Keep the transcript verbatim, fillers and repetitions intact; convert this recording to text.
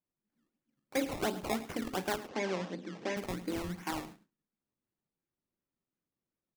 Its objective at that time was the defense of the empire.